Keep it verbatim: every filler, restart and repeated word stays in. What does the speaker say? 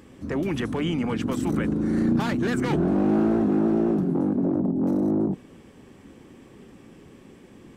Te unge pe inimă și pe suflet. Hai, let's go!